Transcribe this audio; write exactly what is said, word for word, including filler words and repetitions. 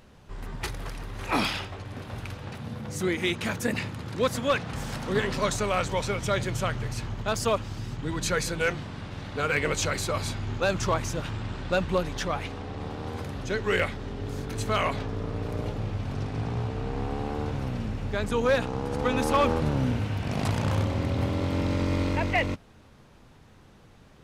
Sweet heat, Captain. What's the word? We're getting close to Lazarus and they're changing tactics. How so? We were chasing them, now they're gonna chase us. Let them try, sir. Let them bloody try. Check rear. It's Farah. Gang's all here. Let's bring this home. Captain!